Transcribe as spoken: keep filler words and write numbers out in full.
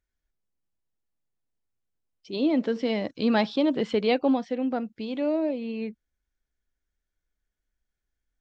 Sí, entonces imagínate, sería como ser un vampiro y